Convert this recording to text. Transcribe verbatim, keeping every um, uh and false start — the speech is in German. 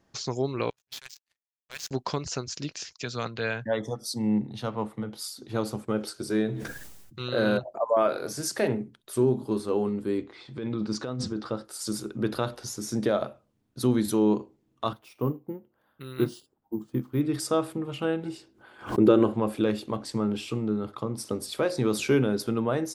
außen rumlaufen. Ich weiß, weißt du, wo Konstanz liegt? Das liegt ja so an der... Ja, ich hab's in, ich hab auf Maps, ich hab's auf Maps gesehen. Mhm. Äh, aber es ist kein so großer Unweg. Wenn du das Ganze betrachtest, das, betrachtest, das sind ja sowieso acht Stunden mhm. bis Friedrichshafen wahrscheinlich. Und dann nochmal vielleicht maximal eine Stunde nach Konstanz. Ich weiß nicht, was schöner ist. Wenn du meinst,